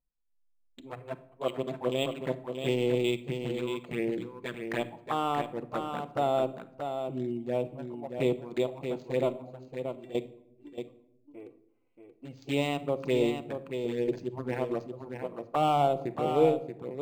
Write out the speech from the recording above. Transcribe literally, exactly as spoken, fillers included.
Alguna polémica, que, que, que, que me caemos mal, por tal, tal, tal, y ya es como que podríamos hacer algo, hacer algo diciendo que, que decimos dejarlo, decimos dejarlo paz y todo eso, y todo eso.